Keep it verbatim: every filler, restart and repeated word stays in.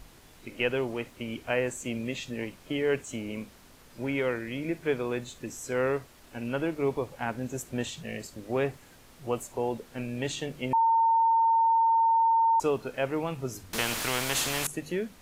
Together with the I S C Missionary Care team, we are really privileged to serve another group of Adventist missionaries with what's called a Mission Institute. So to everyone who's been through a Mission Institute,